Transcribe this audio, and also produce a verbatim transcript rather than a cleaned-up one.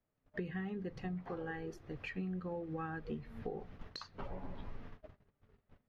Behind the temple lies the Tringle Wadi Fort.